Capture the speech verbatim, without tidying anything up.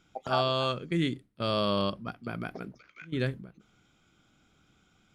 Ờ, cái gì? Ờ, bạn bạn bạn bạn cái gì đây? Bạn